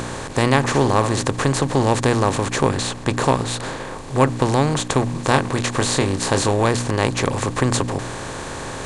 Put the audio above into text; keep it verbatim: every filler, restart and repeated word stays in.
Their natural love is the principle of their love of choice, because what belongs to that which precedes has always the nature of a principle.